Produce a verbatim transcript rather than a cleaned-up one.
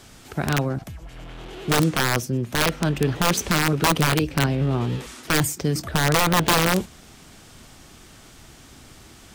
per hour. one thousand five hundred horsepower Bugatti Chiron, fastest car ever built.